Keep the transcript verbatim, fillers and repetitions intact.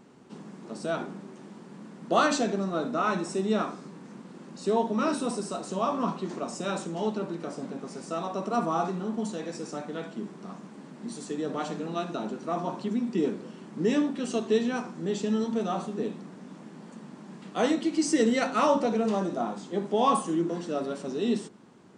Tá certo? Baixa granularidade seria, se eu começo a acessar, se eu abro um arquivo para acesso, uma outra aplicação tenta acessar, ela está travada e não consegue acessar aquele arquivo, tá? Isso seria baixa granularidade, eu travo o arquivo inteiro, mesmo que eu só esteja mexendo num pedaço dele. Aí o que, que seria alta granularidade? Eu posso, e o banco de dados vai fazer isso,